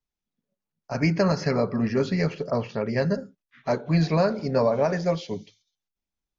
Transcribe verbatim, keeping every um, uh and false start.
Habita en la selva plujosa i australiana, a Queensland i Nova Gal·les del Sud.